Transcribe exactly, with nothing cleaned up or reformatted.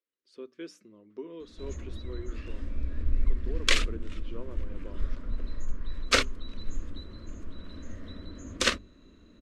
Соответственно, было сообщество южан, которому принадлежала моя бабушка.